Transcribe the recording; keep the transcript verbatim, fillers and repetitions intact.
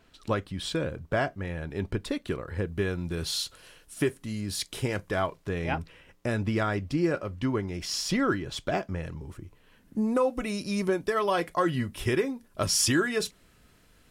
like you said, Batman in particular had been this fifties camped out thing. Yep. And the idea of doing a serious Batman movie, nobody even, they're like, are you kidding? A serious